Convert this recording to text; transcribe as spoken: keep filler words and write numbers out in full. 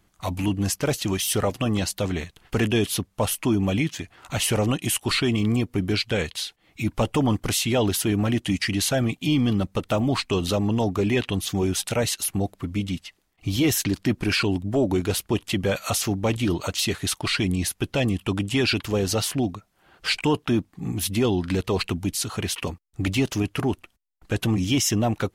А блудная страсть его все равно не оставляет. Предается посту и молитве, а все равно искушение не побеждается. И потом он просиял и своей молитвой и чудесами именно потому, что за много лет он свою страсть смог победить. Если ты пришел к Богу, и Господь тебя освободил от всех искушений и испытаний, то где же твоя заслуга? Что ты сделал для того, чтобы быть со Христом? Где твой труд? Поэтому если нам, как